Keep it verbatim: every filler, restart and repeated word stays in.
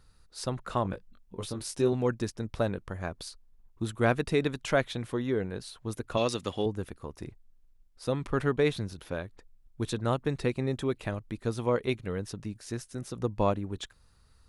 Some comet, or some still more distant planet perhaps, whose gravitative attraction for Uranus was the cause of the whole difficulty. Some perturbations, in fact, which had not been taken into account because of our ignorance of the existence of the body which